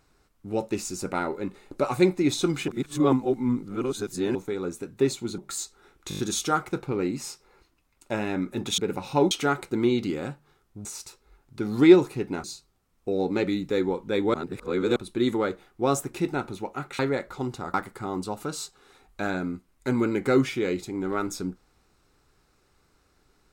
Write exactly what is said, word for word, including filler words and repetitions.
what this is about. And but I think the assumption feel is that this was to, to distract the police um, and just a bit of a hoax, distract the media. The real kidnappers, or maybe they were they weren't, but either way, whilst the kidnappers were actually direct contact Aga Khan's office um, and were negotiating the ransom.